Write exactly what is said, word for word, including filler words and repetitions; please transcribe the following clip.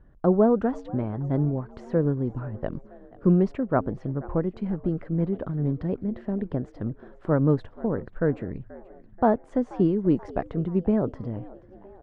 A well-dressed man then walked surlily by them, whom Mister Robinson reported to have been committed on an indictment found against him for a most horrid perjury. But, says he, we expect him to be bailed today.